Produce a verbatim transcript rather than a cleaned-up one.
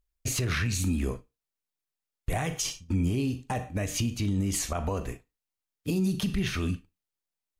жизнью. Пять дней относительной свободы. И не кипишуй.